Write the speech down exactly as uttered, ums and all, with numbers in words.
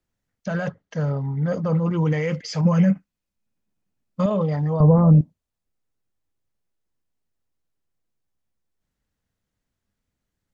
ثلاث نقدر نقول ولايات بيسموها هنا. اه يعني هو عبارة عن